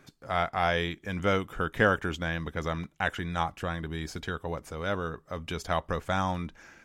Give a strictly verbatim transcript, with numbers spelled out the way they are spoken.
I, I invoke her character's name because I'm actually not trying to be satirical whatsoever, of just how profound